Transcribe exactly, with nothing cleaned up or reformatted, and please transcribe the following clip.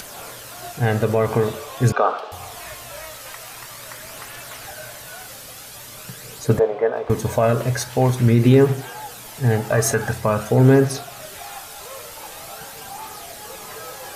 and the marker is gone. So then again I go to File, Export, Media, and I set the file format.